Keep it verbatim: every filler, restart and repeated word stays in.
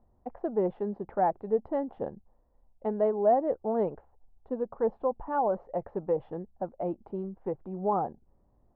exhibitions attracted attention, and they led at length to the Crystal Palace exhibition of eighteen fifty-one.